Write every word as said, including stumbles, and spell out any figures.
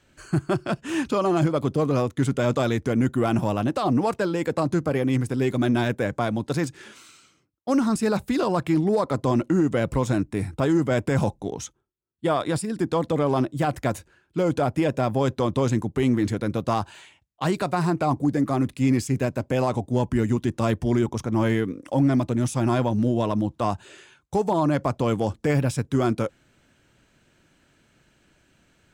Se on aina hyvä, kun tuolta kysytään jotain liittyen nyky-N H L. Tämä on nuorten liiga, tämä on typerien ihmisten liiga, mennään eteenpäin, mutta siis onhan siellä Filallakin luokaton Y V-prosentti tai Y V-tehokkuus. Ja, ja silti Tortorellan jätkät löytää tietää voittoon toisin kuin Penguins, joten tota, aika vähän tämä on kuitenkaan nyt kiinni siitä, että pelaako Kuopio, Juti tai Pulju, koska noi ongelmat on jossain aivan muualla, mutta kova on epätoivo tehdä se työntö